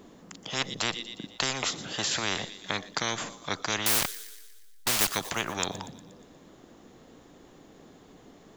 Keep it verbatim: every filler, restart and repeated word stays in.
He did things his way and carved a career in the corporate world.